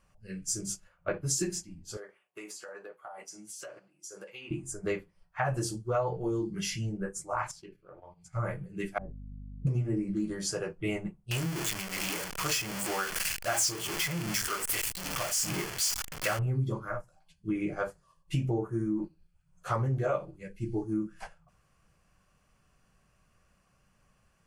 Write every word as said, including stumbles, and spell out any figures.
and since like the sixties, or they've started their prides in the seventies and the eighties, and they've had this well-oiled machine that's lasted for a long time, and they've had community leaders that have been in the community and pushing for that social change for fifty plus years. Down here, we don't have that. We have people who come and go. We have people who